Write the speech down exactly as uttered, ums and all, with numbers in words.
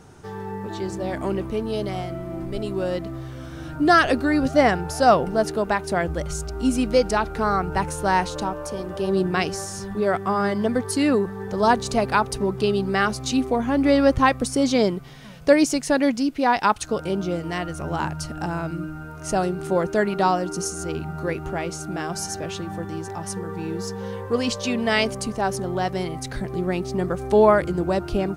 which is their own opinion, and many would not agree with them. So let's go back to our list. ezvid.com backslash top ten gaming mice. We are on number two, the Logitech Optimal Gaming Mouse G four hundred with high precision, thirty-six hundred D P I optical engine. That is a lot. Um, selling for thirty dollars. This is a great price mouse, especially for these awesome reviews. Released June ninth, two thousand eleven. It's currently ranked number four in the webcam